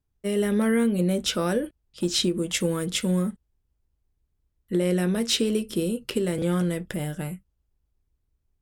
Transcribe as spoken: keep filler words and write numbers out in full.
Lela ma rangine col kicibo ocung acunga. Lela ma cili ki ki lanyone peke.